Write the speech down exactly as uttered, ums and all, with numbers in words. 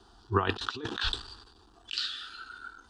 right click,